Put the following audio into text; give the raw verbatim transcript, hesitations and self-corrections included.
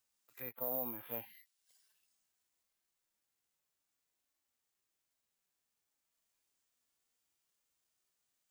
Ok, ¿cómo me fue?